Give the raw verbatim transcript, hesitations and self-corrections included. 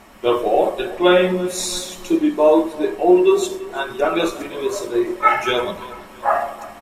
Therefore, it claims to be both the oldest and youngest university in Germany.